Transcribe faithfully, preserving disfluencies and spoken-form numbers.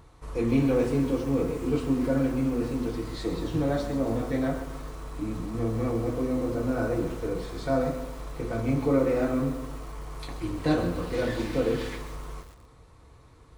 en mil novecientos nueve y los publicaron en mil novecientos dieciséis. Es una lástima, una pena, y no, no, no he podido encontrar nada de ellos, pero se sabe que también colorearon, pintaron, porque eran pintores,